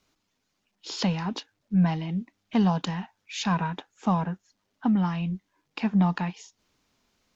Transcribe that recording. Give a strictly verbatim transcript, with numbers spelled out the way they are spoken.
Lleuad, melyn, aelodau, siarad, ffordd, ymlaen, cefnogaeth.